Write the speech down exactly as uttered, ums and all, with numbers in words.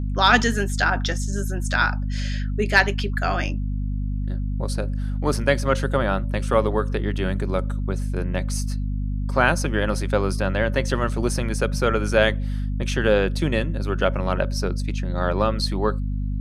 law doesn't stop. Justice doesn't stop. We got to keep going. Yeah, well said. Well, listen, thanks so much for coming on. Thanks for all the work that you're doing. Good luck with the next class of your N L C fellows down there. And thanks everyone for listening to this episode of The Zag. Make sure to tune in as we're dropping a lot of episodes featuring our alums who work